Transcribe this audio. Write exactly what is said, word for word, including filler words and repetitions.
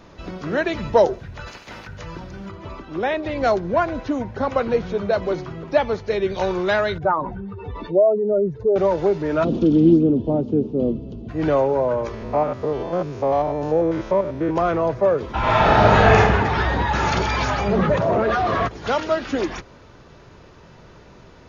Riddick Bowe, landing a one two combination that was devastating on Larry Donald. Well, you know, he squared off with me, and I figured he was in the process of, you know, uh, uh, uh, uh, did mine off first. Number two.